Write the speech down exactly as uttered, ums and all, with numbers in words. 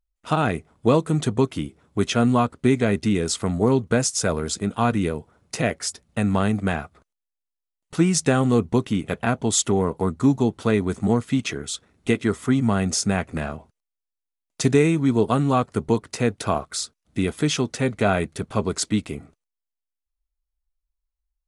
Hi, welcome to Bookey, which unlock big ideas from world bestsellers in audio, text, and mind map. Please download Bookey at Apple Store or Google Play with more features. Get your free mind snack now. Today we will unlock the book TED Talks, the official TED Guide to Public Speaking.